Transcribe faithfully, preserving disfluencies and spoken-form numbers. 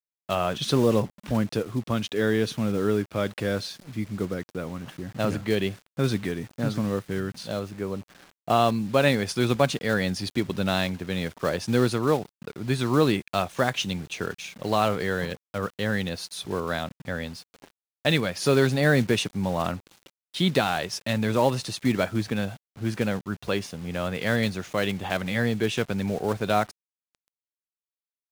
Uh, Just a little point to Who Punched Arius, one of the early podcasts. If you can go back to that one if you're... That was yeah. a goodie. That was a goodie. That was one of our favorites. That was a good one. Um, but anyway, so there's a bunch of Arians, these people denying divinity of Christ. And there was a real... These are really uh, fractioning the church. A lot of Arian, Arianists were around, Arians. Anyway, so there's an Arian bishop in Milan. He dies, and there's all this dispute about who's going to who's gonna replace him, you know. And the Arians are fighting to have an Arian bishop, and the more Orthodox